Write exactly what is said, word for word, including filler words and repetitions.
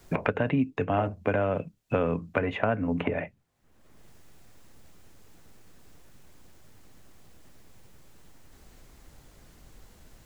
पता नहीं दिमाग बड़ा परेशान हो गया है।